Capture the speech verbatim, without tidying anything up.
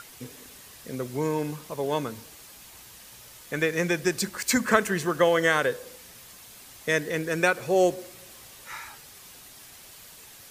in the womb of a woman. And the, and the, the two, two countries were going at it. And, and, and that whole